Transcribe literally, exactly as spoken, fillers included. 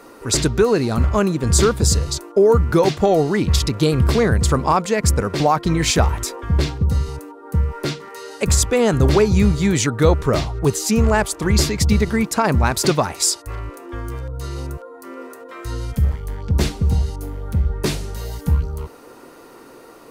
for stability on uneven surfaces, or Go Pole Reach to gain clearance from objects that are blocking your shot. Expand the way you use your GoPro with SceneLapse three sixty degree time-lapse device.